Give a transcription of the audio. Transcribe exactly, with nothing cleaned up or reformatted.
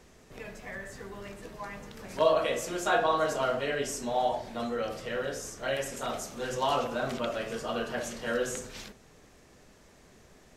You know, terrorists who are willing to fly into planes? Well, okay, suicide bombers are a very small number of terrorists. I guess it's not, there's a lot of them, but like there's other types of terrorists.